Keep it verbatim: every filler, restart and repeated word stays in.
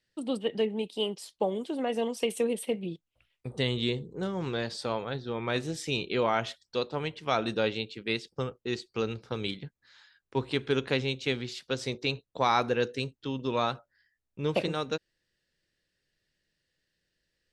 dos dois mil e quinhentos pontos, mas eu não sei se eu recebi. Entendi. Não, é só mais uma. Mas assim, eu acho que totalmente válido a gente ver esse, plan- esse plano família. Porque pelo que a gente tinha visto, tipo assim, tem quadra, tem tudo lá. No Tem. final